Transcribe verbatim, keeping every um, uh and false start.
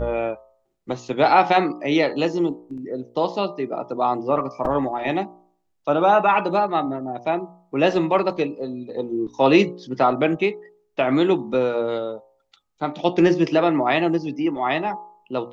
بس بقى فاهم، هي لازم الطاسه تبقى تبقى عند درجه حراره معينه. فانا بقى بعد بقى ما ما ما فاهم. ولازم برضك ال- ال- الخليط بتاع البان كيك تعمله ب فاهم، تحط نسبه لبن معينه ونسبه دقيق معينه. لو